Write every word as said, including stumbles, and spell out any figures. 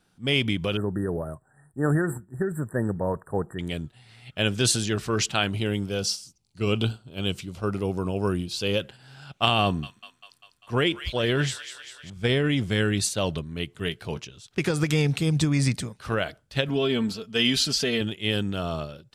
Maybe, but it'll be a while. You know, here's here's the thing about coaching, and and if this is your first time hearing this, good. And if you've heard it over and over, you say it. Um, great players very, very seldom make great coaches. Because the game came too easy to them. Correct. Ted Williams, they used to say in, in uh,